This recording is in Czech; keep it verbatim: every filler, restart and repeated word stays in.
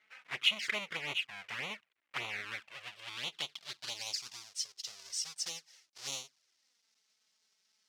A číslem pro dnešní den, a jak uvidíme teď i pro následující tři měsíce, je